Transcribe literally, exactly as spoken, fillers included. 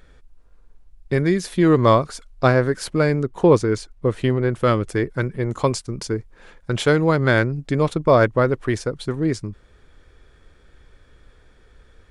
In these few remarks, I have explained the causes of human infirmity and inconstancy, and shown why men do not abide by the precepts of reason.